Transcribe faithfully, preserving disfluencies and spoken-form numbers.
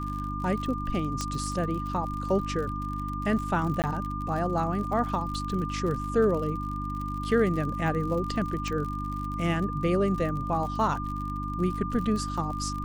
I took pains to study hop culture and found that by allowing our hops to mature thoroughly, curing them at a low temperature, and baling them while hot, we could produce hops